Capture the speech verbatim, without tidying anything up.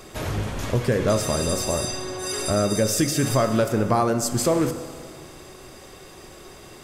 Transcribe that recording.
Okay, that's fine, that's fine. Uh, we got six fifty-five left in the balance. We start with